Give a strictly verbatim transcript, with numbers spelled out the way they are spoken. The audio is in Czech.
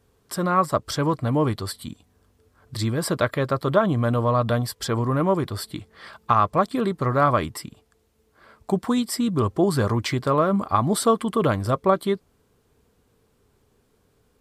Cena za převod nemovitostí. Dříve se také tato daň jmenovala daň z převodu nemovitosti a platili prodávající. Kupující byl pouze ručitelem a musel tuto daň zaplatit